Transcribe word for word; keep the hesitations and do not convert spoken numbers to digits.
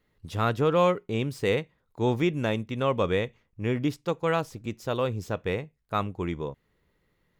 ঝাঁঝৰৰ এইমছে covid নাইনটিনৰ বাবে নিৰ্দিষ্ট কৰা চিকিৎসালয় হিচাপে কাম কৰিব